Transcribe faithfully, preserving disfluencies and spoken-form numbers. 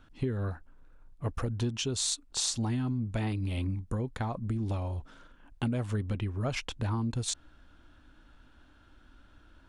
Here, a prodigious slam-banging broke out below, and everybody rushed down to